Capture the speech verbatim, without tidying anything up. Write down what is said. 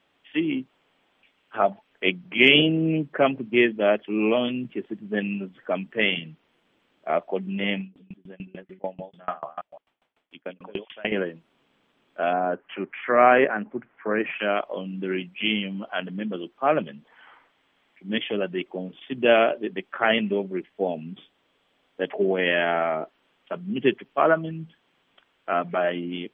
C, have again come together to launch a citizens' campaign, uh, codenamed Now. You can call it Silence, uh, to try and put pressure on the regime and the members of parliament to make sure that they consider the, the kind of reforms that were submitted to parliament uh, by